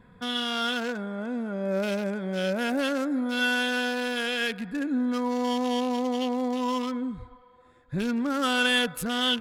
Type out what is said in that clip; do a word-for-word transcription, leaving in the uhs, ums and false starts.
قدلون المارة